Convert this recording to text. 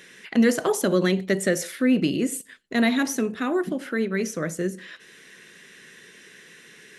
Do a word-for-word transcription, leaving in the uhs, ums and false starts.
And there's also a link that says freebies, and I have some powerful free resources